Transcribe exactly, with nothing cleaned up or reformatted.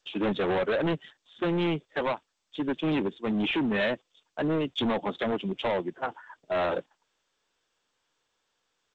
주된 제거를 아니 생이 해봐 지도 중립 있으면 이슈네 아니 지금 거기서 좀 처하기다 어